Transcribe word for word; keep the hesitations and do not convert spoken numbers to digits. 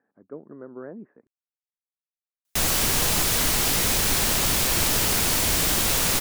I don't remember anything.